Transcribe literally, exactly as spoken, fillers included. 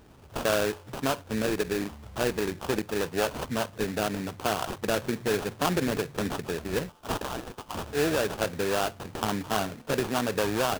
So it's not for me to be overly critical of what's not been done in the past, but I think there's a fundamental principle here. You always have the right to come home. That is one of the rights